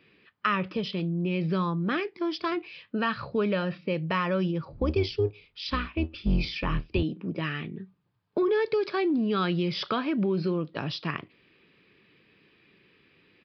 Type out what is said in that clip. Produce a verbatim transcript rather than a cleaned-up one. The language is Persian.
ارتش نظاممند داشتن و خلاصه برای خودشون شهر پیشرفته‌ای بودن. اونا دوتا نیایشگاه بزرگ داشتن.